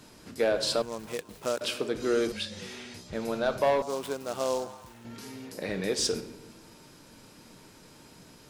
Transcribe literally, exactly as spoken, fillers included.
Got some of them hitting putts for the groups, and when that ball goes in the hole, and it's a